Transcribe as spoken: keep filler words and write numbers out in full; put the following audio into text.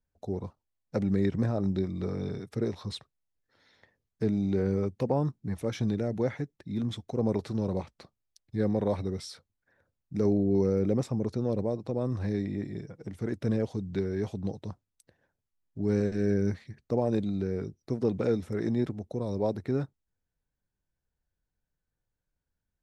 كورة قبل ما يرميها عند ال- فريق الخصم. ال- طبعا ما ينفعش ان لاعب واحد يلمس الكرة مرتين ورا بعض، هي مرة واحدة بس. لو لمسها مرتين ورا بعض طبعا هي الفريق التاني ياخد ياخد نقطة. وطبعا ال- تفضل بقى الفريقين يرموا الكرة على بعض كده.